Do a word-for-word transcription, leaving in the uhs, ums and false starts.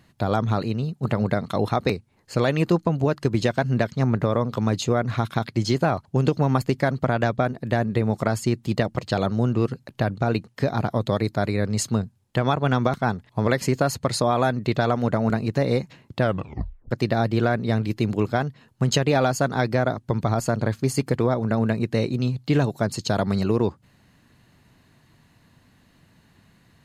dalam hal ini Undang-Undang K U H P. Selain itu, pembuat kebijakan hendaknya mendorong kemajuan hak-hak digital untuk memastikan peradaban dan demokrasi tidak berjalan mundur dan balik ke arah otoritarianisme. Damar menambahkan, kompleksitas persoalan di dalam Undang-Undang I T E dan ketidakadilan yang ditimbulkan menjadi alasan agar pembahasan revisi kedua Undang-Undang I T E ini dilakukan secara menyeluruh.